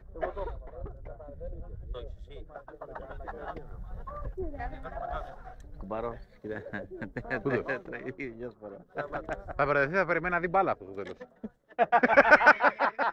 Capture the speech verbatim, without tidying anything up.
Κουμπάρο, κοίτα. Γεια σου, Παρό. Θα βρεθεί, θα περιμένει να δει μπάλα αυτό το τέλος.